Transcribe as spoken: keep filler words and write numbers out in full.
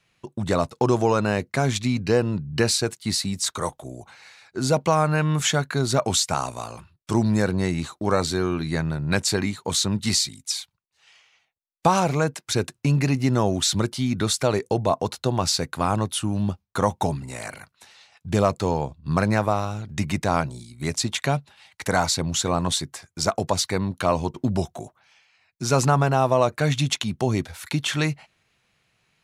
Udělat o dovolené každý den deset tisíc kroků. Za plánem však zaostával. Průměrně jich urazil jen necelých osm tisíc. Pár let před Ingridinou smrtí dostali oba od Tomase k Vánocům krokoměr. Byla to mrňavá digitální věcička, která se musela nosit za opaskem kalhot u boku. Zaznamenávala každičký pohyb v kyčli